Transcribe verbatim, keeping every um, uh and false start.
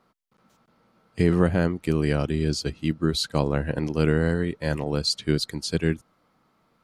Avraham Gileadi is a Hebrew scholar and literary analyst who is considered